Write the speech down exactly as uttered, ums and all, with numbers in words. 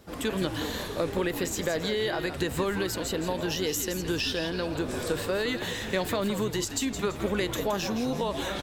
Pour les festivaliers, avec des vols essentiellement de G S M, de chaînes ou de portefeuille. Et enfin, au niveau des stupes, pour les trois jours,